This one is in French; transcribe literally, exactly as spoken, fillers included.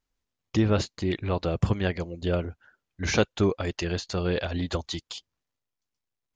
Dévasté lors de la Première Guerre mondiale, le château a été restauré à l'identique.